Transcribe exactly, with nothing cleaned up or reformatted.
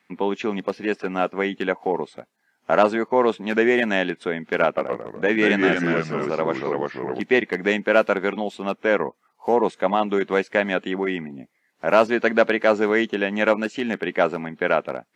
он получил непосредственно от воителя Хоруса. А разве Хорус не доверенное лицо императора? Доверенное, согласился Равашор. Теперь, когда император вернулся на Терру, Хорус командует войсками от его имени. Разве тогда приказы воителя не равносильны приказам императора?